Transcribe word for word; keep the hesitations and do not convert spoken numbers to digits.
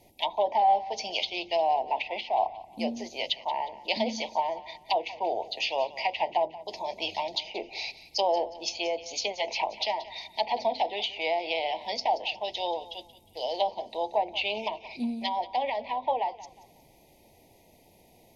然后他父亲也是一个老水手，有自己的船，也很喜欢到处就说开船到不同的地方去做一些极限的挑战。那他从小就学，也很小的时候就就得了很多冠军嘛。嗯，那当然他后来